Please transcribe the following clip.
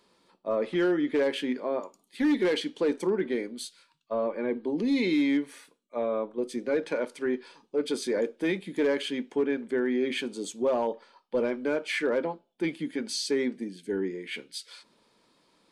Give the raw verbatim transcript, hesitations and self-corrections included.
Uh, here you could actually uh, here you could actually play through the games, uh, and I believe uh, let's see, knight to F three. Let's just see. I think you could actually put in variations as well, but I'm not sure. I don't think you can save these variations.